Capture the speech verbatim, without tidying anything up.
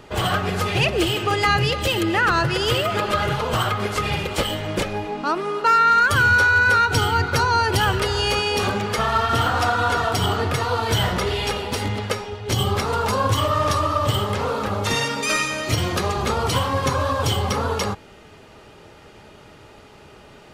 એ ની બોલાવી કેમ ના આવી? અંબા વો તો રમીએ, અંબા વો તો રમીએ.